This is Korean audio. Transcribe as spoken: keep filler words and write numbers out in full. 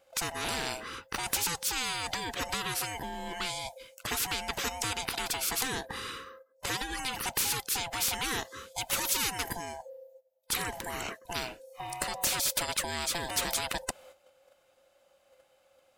저는 그 티셔츠를 반대로 쓴 몸에 가슴에 있는 반달이 그려져 있어서 다니모님 그 티셔츠 입으시면 이 표지에 있는 공 잘 보여요. 네, 그 티셔츠 되게 좋아해서 자주 입었다.